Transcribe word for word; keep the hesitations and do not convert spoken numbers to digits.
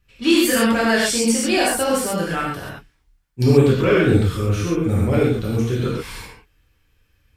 Лидером продаж в сентябре осталась Лада Гранта. Ну, это правильно, это хорошо, это нормально, потому что это